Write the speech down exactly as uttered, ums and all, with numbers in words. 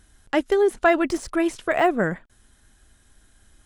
I feel as if I were disgraced forever.